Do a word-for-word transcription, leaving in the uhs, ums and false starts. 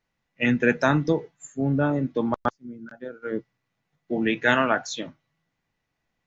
Entretanto, funda en Tomar el semanario republicano "La Acción".